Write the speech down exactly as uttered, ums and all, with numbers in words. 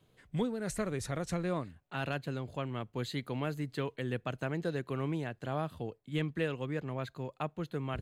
Muy buenas tardes, Arratsaldeón. Arratsaldeón, Juanma. Pues sí, como has dicho, el Departamento de Economía, Trabajo y Empleo del Gobierno vasco ha puesto en marcha